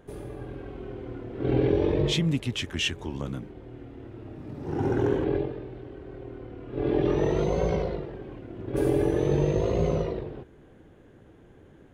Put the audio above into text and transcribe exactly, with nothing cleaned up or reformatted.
Şimdiki çıkışı kullanın.